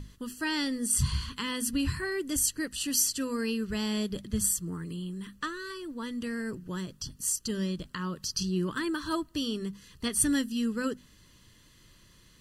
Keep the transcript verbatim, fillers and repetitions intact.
Well, friends, as we heard the scripture story read this morning, I wonder what stood out to you. I'm hoping that some of you wrote